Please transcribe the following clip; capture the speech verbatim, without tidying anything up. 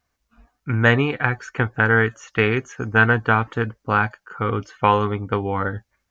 Many ex-Confederate states then adopted black codes following the war.